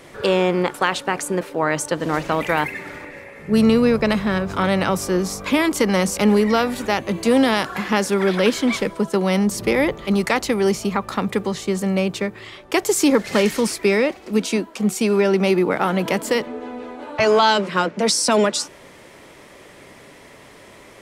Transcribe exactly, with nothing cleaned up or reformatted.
in Flashbacks in the Forest of the North Uldra. We knew we were going to have Anna and Elsa's parents in this, and we loved that Iduna has a relationship with the wind spirit, and you got to really see how comfortable she is in nature. Got to see her playful spirit, which you can see really maybe where Anna gets it. I love how there's so much